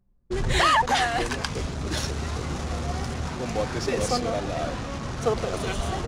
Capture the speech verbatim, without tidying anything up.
Con botte si va sulla live. Sotto la